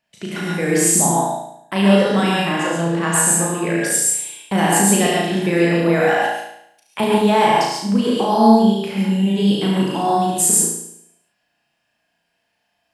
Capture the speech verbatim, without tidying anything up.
become very small. I know that mine has over the past several years, and that's something I've been very aware of. And yet, we all need community and we all need support.